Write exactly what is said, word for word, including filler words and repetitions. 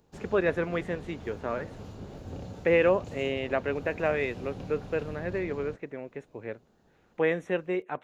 Es que podría ser muy sencillo, ¿sabes? Pero eh, la pregunta clave es, ¿los, los personajes de videojuegos que tengo que escoger pueden ser de